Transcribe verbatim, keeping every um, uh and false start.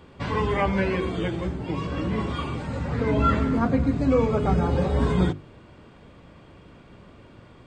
Programme में ये लगभग तो यहाँ पे कितने लोगों का खाना है?